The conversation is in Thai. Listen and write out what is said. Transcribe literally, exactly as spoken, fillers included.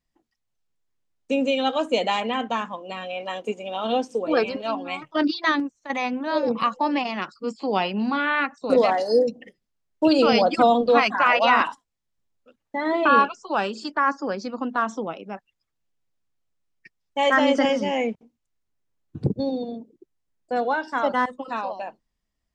จริงๆแล้วก็เสียดายหน้าตาของนางไงนางจริงๆแล้วก็สวยไงสวยจนึกออกไหมริงๆนะตอนที่นางแสดงเรื่อง อืม Aquaman อ่ะคือสวยมากสวยแบบสวยผู้หญิงหัวสวยหยุดทองตัวหายใจขาวอ่ะอ่ะใช่ตาก็สวยชีตาสวยชีเป็นคนตาสวยแบบใช่ตาใช่มีเสน่ห์ใช่ใช่อืมแต่ว่าข่าวเสียดายคนสวยข่าวแบบ